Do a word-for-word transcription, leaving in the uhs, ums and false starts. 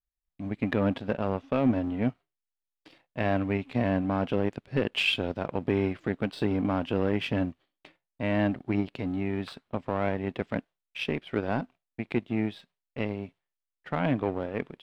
And we can go into the L F O menu and we can modulate the pitch. So that will be frequency modulation. And we can use a variety of different shapes for that. We could use a triangle wave, which